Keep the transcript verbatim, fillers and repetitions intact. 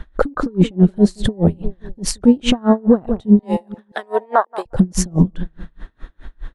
Conclusion of her story. The screech owl wept anew and would not be consoled.